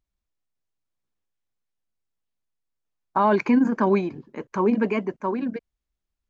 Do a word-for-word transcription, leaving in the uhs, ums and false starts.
اه الكنز طويل، الطويل بجد الطويل.